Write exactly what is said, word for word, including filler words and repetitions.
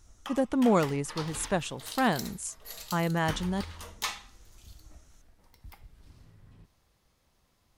or that the Morleys were his special friends. I imagine that